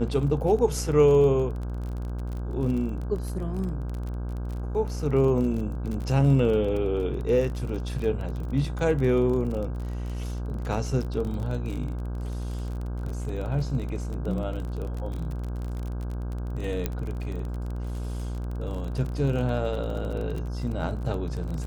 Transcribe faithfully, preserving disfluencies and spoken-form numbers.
좀 더 고급스러운 고급스러운 고급스러운 장르에 주로 출연하죠. 뮤지컬 배우는 가서 좀 하기 글쎄요 할 수는 있겠습니다만은 좀 예 그렇게 어, 적절하지는 않다고 저는